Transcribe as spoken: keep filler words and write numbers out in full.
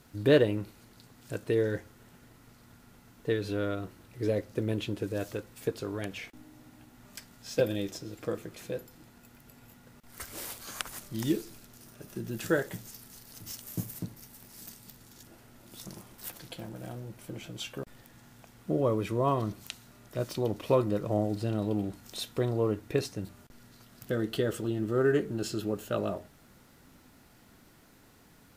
betting that there there's a exact dimension to that that fits a wrench. seven eighths is a perfect fit. Yep, that did the trick. So put the camera down and finish unscrewing. Oh, I was wrong. That's a little plug that holds in a little spring-loaded piston. Very carefully inverted it, and this is what fell out.